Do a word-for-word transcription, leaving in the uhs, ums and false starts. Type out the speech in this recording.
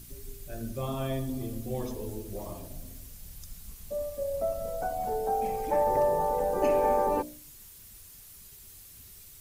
and thine immortal wine.